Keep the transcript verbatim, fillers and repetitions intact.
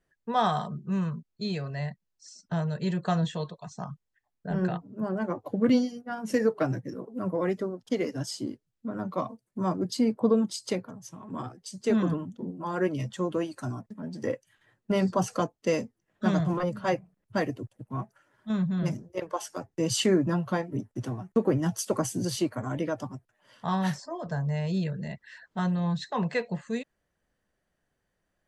まあ、うん、いいよね。あの、イルカのショーとかさ。なんか、うん。まあなんか小ぶりな水族館だけど、なんか割と綺麗だし、まあなんか、まあうち子供ちっちゃいからさ、まあちっちゃい子うん、供と回るにはちょうどいいかなって感じで、年パス買って、なんかたうん、まに帰、帰るときとか、うん、うん。ね、年パス買って週何回も行ってたわ。特に夏とか涼しいからありがたかった。ああ、そうだね。いいよね。あの、しかも結構冬